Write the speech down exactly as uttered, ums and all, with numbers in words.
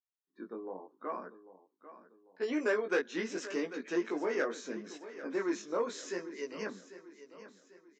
to the law of God. And you know that Jesus came to take away our sins, and there is no sin in him.